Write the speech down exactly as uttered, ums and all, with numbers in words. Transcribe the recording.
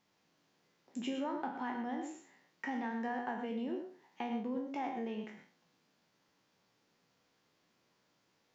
Jurong Apartments Kenanga Avenue and Boon Tat LINK